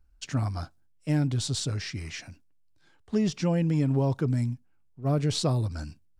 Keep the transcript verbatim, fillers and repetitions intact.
trauma, and disassociation. Please join me in welcoming Roger Solomon.